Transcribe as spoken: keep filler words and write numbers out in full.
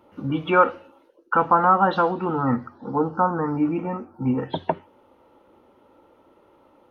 Bittor Kapanaga ezagutu nuen, Gontzal Mendibilen bidez.